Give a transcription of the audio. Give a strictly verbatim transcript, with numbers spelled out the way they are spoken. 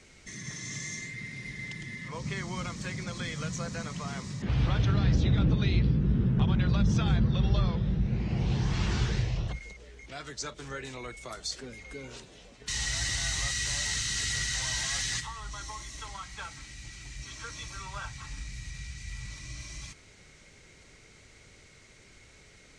Okay, Wood, I'm taking the lead. Let's identify him. Roger, Ice, you got the lead. I'm on your left side, a little low. Mavericks up and ready in alert fives. Good, good. Harley, my bogey's still locked up. He's drifting to the left.